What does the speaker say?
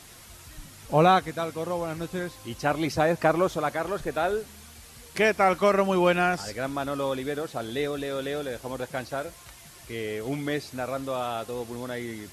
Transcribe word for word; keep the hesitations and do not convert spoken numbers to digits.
Hola, ¿qué tal, Corro? Buenas noches. Y Charly Sáez, Carlos. Hola, Carlos, ¿qué tal? ¿Qué tal, Corro? Muy buenas. Al gran Manolo Oliveros, al Leo, Leo, Leo, le dejamos descansar, que un mes narrando a todo pulmón ahí